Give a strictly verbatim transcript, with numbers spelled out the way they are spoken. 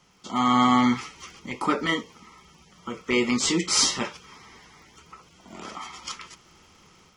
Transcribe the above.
Um, equipment, like bathing suits. uh,